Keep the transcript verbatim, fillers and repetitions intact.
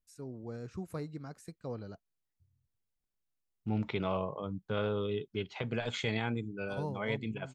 وشوف هيجي معاك سكة ولا لا. ممكن اه انت بتحب الاكشن يعني اه النوعيه اه دي من بالظبط. الافلام؟